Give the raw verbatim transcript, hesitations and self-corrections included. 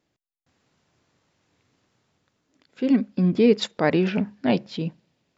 фильм индеец в париже найти